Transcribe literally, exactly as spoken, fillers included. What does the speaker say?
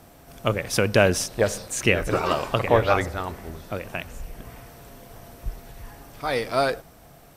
Okay, so it does yes. scale yeah, to that level. Okay, that example. Okay, thanks. Hi. Uh,